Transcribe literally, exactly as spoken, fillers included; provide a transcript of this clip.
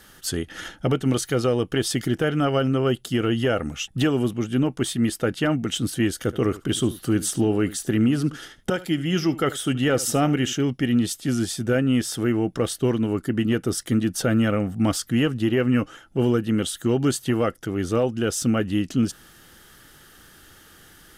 Об этом рассказала пресс-секретарь Навального Кира Ярмаш. Дело возбуждено по семи статьям, в большинстве из которых присутствует слово «экстремизм». Так и вижу, как судья сам решил перенести заседание из своего просторного кабинета с кондиционером в Москве в деревню во Владимирской области в актовый зал для самодеятельности.